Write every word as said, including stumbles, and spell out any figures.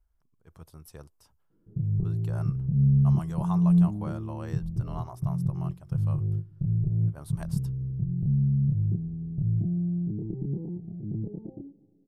är potentiellt sjuka än när man går och handlar kanske, eller är ute någon annanstans där man kan träffa vem som helst.